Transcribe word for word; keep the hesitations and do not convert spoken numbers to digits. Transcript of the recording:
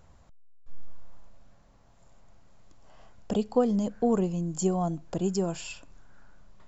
прикольный уровень деон придеш